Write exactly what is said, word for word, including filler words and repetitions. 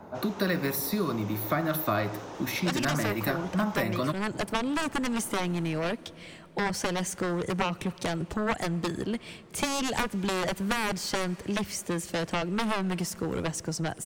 Tutte le versioni di Final Fight uscite in America mantengono... Att vara en liten investering i New York och sälja skor i bakluckan på en bil till att bli ett världskänt livsstilsföretag med hur mycket skor och väskor som helst.